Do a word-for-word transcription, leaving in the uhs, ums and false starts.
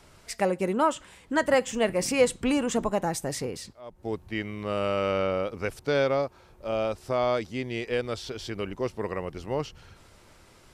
καλοκαιρινός να τρέξουν εργασίες πλήρους αποκατάστασης. Από την ε, Δευτέρα ε, θα γίνει ένας συνολικός προγραμματισμός